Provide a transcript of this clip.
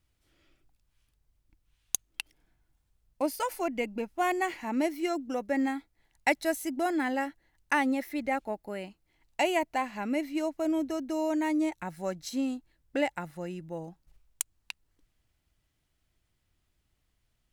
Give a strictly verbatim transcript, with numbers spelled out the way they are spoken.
Osofo ɖe gbeƒã na hameviwo gblɔ bena etsɔ si gbɔna la anye fiɖakɔkɔe, eya ta hameviwo ƒe nudodowo nanye avɔ dzĩ kple avɔ yibɔ.